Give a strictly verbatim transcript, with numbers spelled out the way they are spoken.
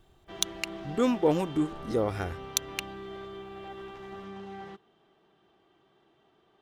Dum bɔ ho du yɛ ɔha.